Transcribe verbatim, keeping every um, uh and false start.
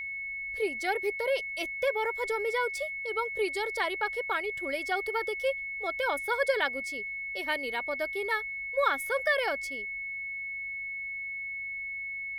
Freezer ଭିତରେ ଏତେ ବରଫ ଜମିଯାଉଛି ଏବଂ ଫ୍ରିଜର୍ ଚାରିପାଖେ ପାଣି ଠୁଳେଇ ଯାଉଥିବା ଦେଖି ମୋତେ ଅସହଜ ଲାଗୁଛି, ଏହା ନିରାପଦ କି ନା, ମୁଁ ଆଶଙ୍କାରେ ଅଛି।